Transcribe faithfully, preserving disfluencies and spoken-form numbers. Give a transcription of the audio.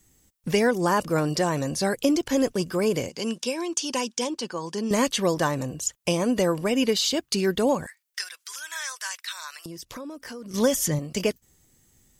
Their lab-grown diamonds are independently graded and guaranteed identical to natural diamonds, and they're ready to ship to your door. Go to Blue Nile dot com and use promo code LISTEN to get...